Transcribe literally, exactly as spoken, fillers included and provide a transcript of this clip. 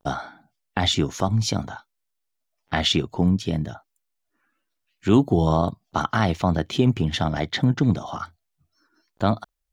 啊，爱是有方向的，爱是有空间的。如果把爱放在天平上来称重的话，当